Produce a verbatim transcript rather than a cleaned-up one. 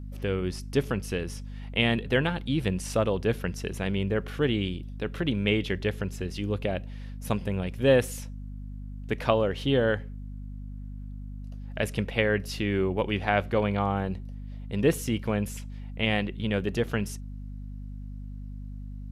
those differences. And they're not even subtle differences. I mean, they're pretty, they're pretty major differences. You look at something like this, the color here, as compared to what we have going on in this sequence, and you know the difference